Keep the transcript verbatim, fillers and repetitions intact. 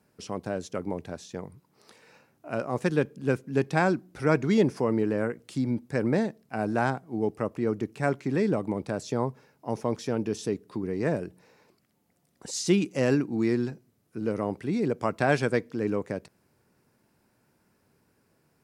pourcentage d'augmentation. Euh, en fait, le, le, le T A L produit un formulaire qui permet à la ou au proprio de calculer l'augmentation en fonction de ses coûts réels. Si elle ou il le remplit et le partage avec les locataires.